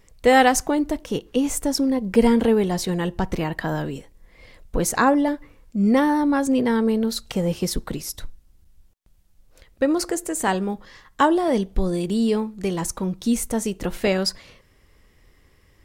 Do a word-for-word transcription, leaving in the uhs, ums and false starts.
te darás cuenta que esta es una gran revelación al patriarca David, pues habla nada más ni nada menos que de Jesucristo. Vemos que este salmo habla del poderío, de las conquistas y trofeos